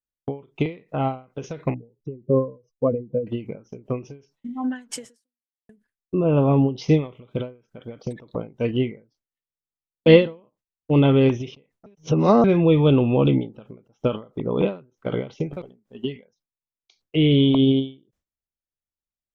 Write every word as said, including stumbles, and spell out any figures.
porque ah, pesa como ciento cuarenta gigas, entonces No manches. me daba muchísima flojera descargar ciento cuarenta gigas. Pero una vez dije, se me va de muy buen humor y mi internet está rápido, voy a descargar ciento cuarenta gigas. Y